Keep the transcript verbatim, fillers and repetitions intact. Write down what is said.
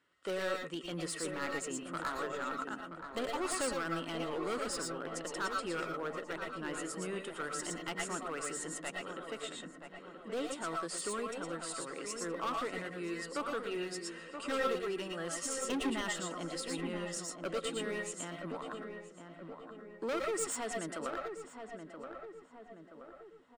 They're the industry magazine for our genre. They also run the annual Locus Awards, a top-tier award that recognizes new, diverse, and excellent voices in speculative fiction. They tell the storyteller's stories through author interviews, book reviews, curated reading lists, international industry news, obituaries, and more. Locus has meant a lot.